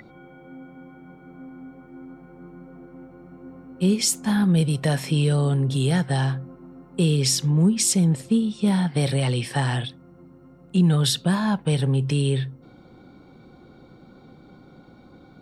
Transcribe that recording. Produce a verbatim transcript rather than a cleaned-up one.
Esta meditación guiada es muy sencilla de realizar y nos va a permitir